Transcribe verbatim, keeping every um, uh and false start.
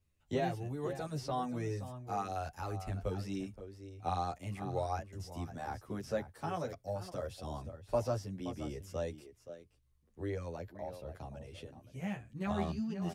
Yeah, well, we worked yeah, on the song with uh, Ali Tamposi, uh, Andrew uh, Watt, Andrew and Steve Watt, Mack, who it's like kind of like an all-star song. Plus us and B B, it's like real like all-star combination. Yeah. Now, are you in the